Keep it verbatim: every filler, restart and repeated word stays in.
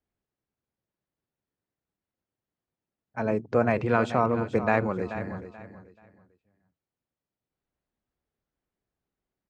อะไรตัวไหนที่เราชอบแล้วมันเป็นได้หมดเลยใช่ไหม